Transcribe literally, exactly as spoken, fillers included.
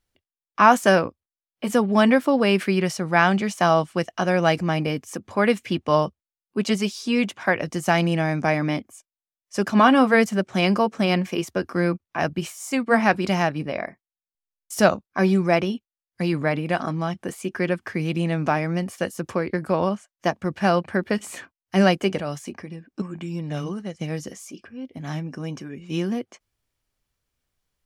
Also, it's a wonderful way for you to surround yourself with other like-minded, supportive people, which is a huge part of designing our environments. So come on over to the Plan Goal Plan Facebook group. I'll be super happy to have you there. So, are you ready? Are you ready to unlock the secret of creating environments that support your goals, that propel purpose? I like to get all secretive. Oh, do you know that there's a secret and I'm going to reveal it?